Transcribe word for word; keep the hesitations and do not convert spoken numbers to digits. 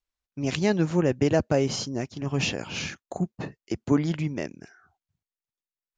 Mais rien ne vaut la bella Paesina qu'il recherche, coupe et polit lui-même.